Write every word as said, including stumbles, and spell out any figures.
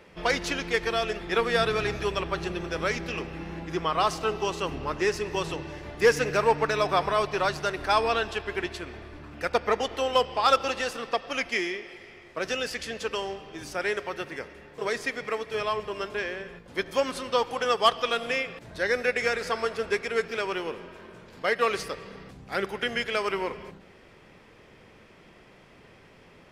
పైచిలుకు ఎకరాలు ఇరవై ఆరు వేల ఎనిమిది వందల పద్దెనిమిది మంది రైతులు ఇది మా రాష్ట్రం కోసం, మా దేశం కోసం, దేశం గర్వపడేలా ఒక అమరావతి రాజధాని కావాలని చెప్పి ఇక్కడ ఇచ్చింది. గత ప్రభుత్వంలో పాలకులు చేసిన తప్పులకి ప్రజల్ని శిక్షించడం ఇది సరైన పద్ధతిగా. వైసీపీ ప్రభుత్వం ఎలా ఉంటుందంటే విధ్వంసంతో కూడిన వార్తలన్నీ జగన్ రెడ్డి గారికి సంబంధించిన దగ్గర వ్యక్తులు ఎవరివ్వరు, బయట వాళ్ళు ఇస్తారు, ఆయన కుటుంబీకులు ఎవరివ్వరు.